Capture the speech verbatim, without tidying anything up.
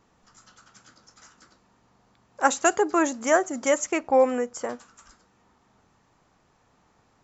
а что ты будешь делать в детской комнате